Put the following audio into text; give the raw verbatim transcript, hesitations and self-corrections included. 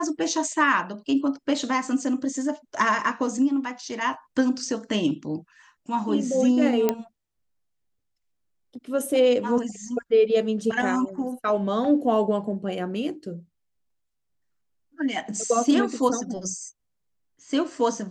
o peixe assado, porque enquanto o peixe vai assando, você não precisa, a, a cozinha não vai tirar tanto o seu tempo. Com Sim, boa ideia. arrozinho, O que que você, um você arrozinho poderia me indicar? Um branco. salmão com algum acompanhamento? Olha, Eu se gosto eu muito de fosse salmão. você, se eu fosse